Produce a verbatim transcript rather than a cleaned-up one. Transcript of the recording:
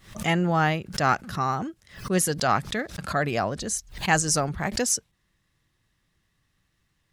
N Y dot com, who is a doctor, a cardiologist, has his own practice.